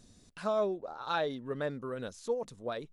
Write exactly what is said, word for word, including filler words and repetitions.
Oh, I remember in a sort of way.